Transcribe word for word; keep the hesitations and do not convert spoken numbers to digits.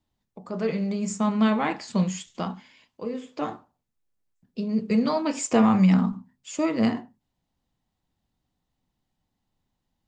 O kadar ünlü insanlar var ki sonuçta. O yüzden in- ünlü olmak istemem ya. Şöyle